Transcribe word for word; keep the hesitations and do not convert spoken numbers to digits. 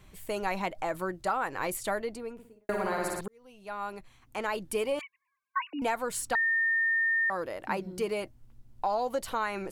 thing I had ever done. I started doing theater when I was really young, and I did it. I never stopped. Started. Mm-hmm. I did it all the time